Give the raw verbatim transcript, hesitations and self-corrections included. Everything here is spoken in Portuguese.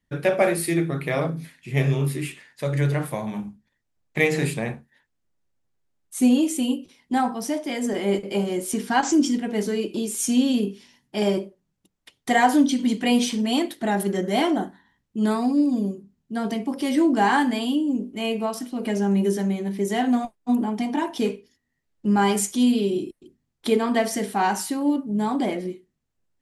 até parecida com aquela de renúncias, só que de outra forma. Crenças, né? Sim, sim. Não, com certeza. É, é, se faz sentido para a pessoa e, e se é, traz um tipo de preenchimento para a vida dela, não não tem por que julgar, nem é igual você falou que as amigas da menina fizeram, não, não, não tem para quê. Mas que, que não deve ser fácil, não deve.